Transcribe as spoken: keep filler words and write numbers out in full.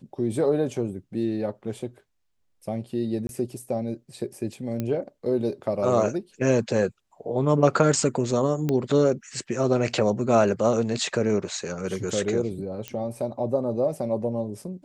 Quiz'i öyle çözdük. Bir yaklaşık sanki yedi sekiz tane şey- seçim önce öyle karar Aa, verdik. evet evet. Ona bakarsak o zaman burada biz bir Adana kebabı galiba öne çıkarıyoruz ya, öyle gözüküyor. Çıkarıyoruz ya. Şu an sen Adana'da, sen Adanalısın.